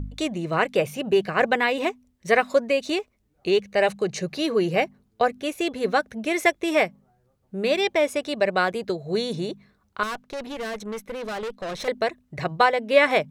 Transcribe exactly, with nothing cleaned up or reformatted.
कि दीवार कैसी बेकार बनाई है, ज़रा खुद देखिए। एक तरफ को झुकी हुई है और किसी भी वक्त गिर सकती है। मेरे पैसे की बर्बादी तो हुई ही, आपके भी राजमिस्त्री वाले कौशल पर धब्बा लग गया है।